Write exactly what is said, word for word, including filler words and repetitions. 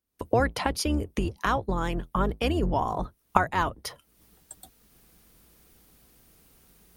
or touching the outline on any wall are out.